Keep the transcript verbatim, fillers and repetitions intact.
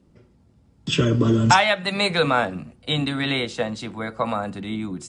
Try balance. I am the middleman in the relationship where come on to the youths.